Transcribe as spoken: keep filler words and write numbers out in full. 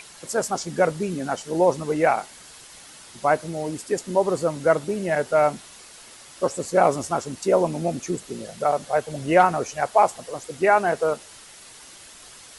процесс нашей гордыни, нашего ложного «я». Поэтому естественным образом гордыня – это то, что связано с нашим телом, умом, чувствами. Да? Поэтому гьяна очень опасна, потому что гьяна – это